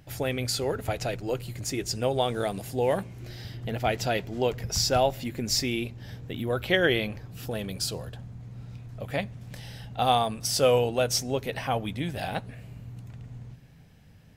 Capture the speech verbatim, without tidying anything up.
flaming sword. If I type look, you can see it's no longer on the floor. And if I type look self, you can see that you are carrying flaming sword. Okay? Um, so let's look at how we do that.